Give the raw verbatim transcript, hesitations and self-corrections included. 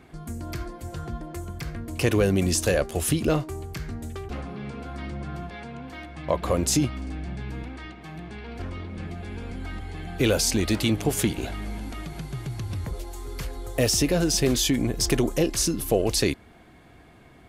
Kan du administrere profiler og konti, eller slette din profil. Af sikkerhedshensyn skal du altid foretage